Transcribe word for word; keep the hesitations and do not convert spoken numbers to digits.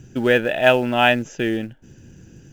With L nine soon.